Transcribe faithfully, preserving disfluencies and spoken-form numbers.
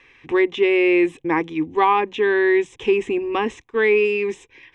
Bridges, Maggie Rogers, Casey Musgraves,